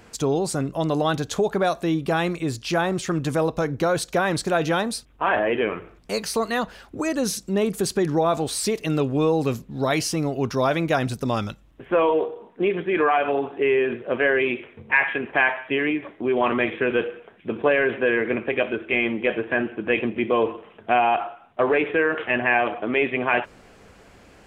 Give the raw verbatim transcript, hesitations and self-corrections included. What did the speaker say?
Stools, and on the line to talk about the game is James from developer Ghost Games. G'day, James. Hi, how you doing? Excellent. Now, where does Need for Speed Rivals sit in the world of racing or driving games at the moment? So, Need for Speed Rivals is a very action-packed series. We want to make sure that the players that are going to pick up this game get the sense that they can be both uh, a racer and have amazing high